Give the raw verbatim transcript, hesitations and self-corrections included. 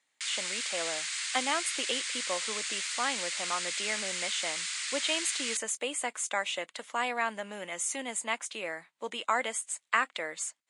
retailer, announced the eight people who would be flying with him on the Dear Moon mission, which aims to use a SpaceX Starship to fly around the moon as soon as next year, will be artists, actors,